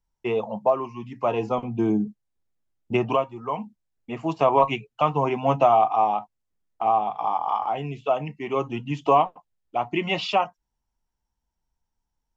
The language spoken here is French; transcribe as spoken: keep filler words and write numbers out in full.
Et on parle aujourd'hui, par exemple, de, des droits de l'homme. Mais il faut savoir que quand on remonte à, à, à, à, une, histoire, à une période de l'histoire, la première charte